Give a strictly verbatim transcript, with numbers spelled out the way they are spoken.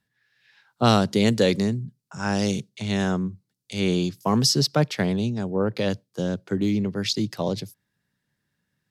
Uh, Dan Degnan. I am a pharmacist by training. I work at the Purdue University College of